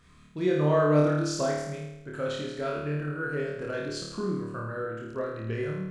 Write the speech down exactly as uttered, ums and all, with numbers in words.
Leonora rather dislikes me because she has got it into her head that I disapprove of her marriage with Rodney Bayham.